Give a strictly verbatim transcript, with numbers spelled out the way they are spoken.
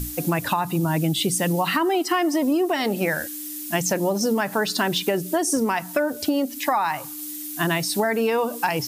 like my coffee mug. And she said, well, how many times have you been here? I said, well, this is my first time. She goes, this is my thirteenth try. And I swear to you, I